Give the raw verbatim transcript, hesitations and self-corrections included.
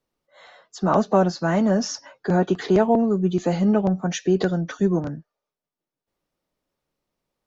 Zum Ausbau des Weines gehört die Klärung sowie die Verhinderung von späteren Trübungen.